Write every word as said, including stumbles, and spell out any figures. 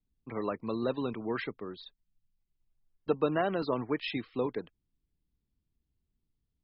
her like malevolent worshippers. The bananas on which she floated